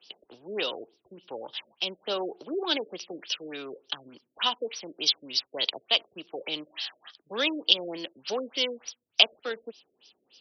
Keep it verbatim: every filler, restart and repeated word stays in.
real people. And so we wanted to think through um, topics and issues that affect people and bring in voices, experts,